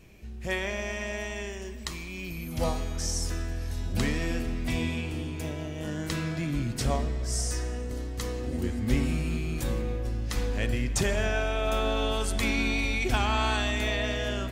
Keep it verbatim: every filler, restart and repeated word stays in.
And he walks with me and he talks with me and he tells